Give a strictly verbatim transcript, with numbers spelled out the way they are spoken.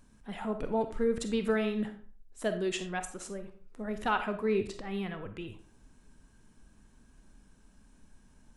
I hope it won't prove to be Vereen, said Lucien restlessly, for he thought how grieved Diana would be.